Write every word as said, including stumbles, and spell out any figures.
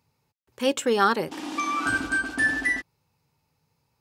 Patriotic.